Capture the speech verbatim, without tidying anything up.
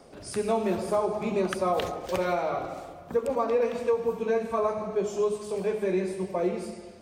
se não mensal, bimensal, para, de alguma maneira, a gente ter a oportunidade de falar com pessoas que são referências no país